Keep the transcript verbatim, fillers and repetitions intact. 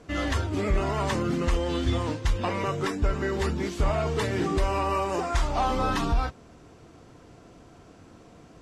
No, no, no, I'm not gonna tell me what this all is.